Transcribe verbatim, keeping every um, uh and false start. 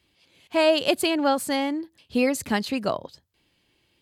Hey, it's Ann Wilson. Here's Country Gold.